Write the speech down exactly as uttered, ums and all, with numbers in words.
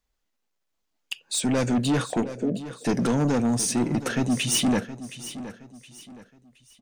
Cela veut dire qu'au fond, cette grande avancée est très difficile à